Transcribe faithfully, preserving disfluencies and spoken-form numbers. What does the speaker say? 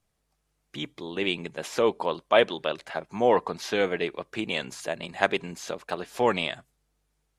People living in the so-called Bible Belt have more conservative opinions than inhabitants of California.